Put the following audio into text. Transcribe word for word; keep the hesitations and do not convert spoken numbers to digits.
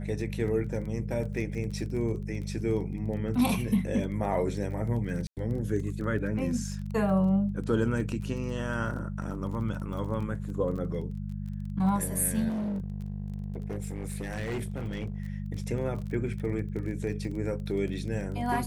que a J K. Rowling também tá, tem, tem, tido, tem tido momentos é, maus, né? Mais momentos. Vamos ver o que, que vai dar nisso. Então... Eu tô olhando aqui quem é a, a nova, a nova McGonagall. Nossa, é, sim. Tô pensando assim, a Elf também. Eles têm um apego pelos, pelos antigos atores, né? Não eu tem